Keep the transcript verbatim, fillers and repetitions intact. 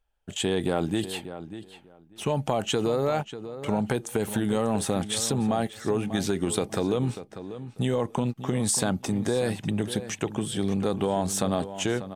parçaya geldik. Son parçada da trompet ve flügelhorn sanatçısı Mike Rodriguez'e göz atalım. New York'un Queens semtinde bin dokuz yüz yetmiş dokuz yılında doğan sanatçı,